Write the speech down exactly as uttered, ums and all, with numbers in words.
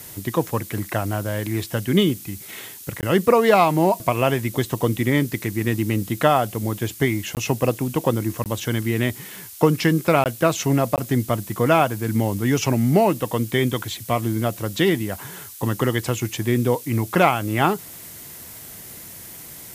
fuori che il Canada e gli Stati Uniti, perché noi proviamo a parlare di questo continente che viene dimenticato molto spesso, soprattutto quando l'informazione viene concentrata su una parte in particolare del mondo. Io sono molto contento che si parli di una tragedia come quello che sta succedendo in Ucraina,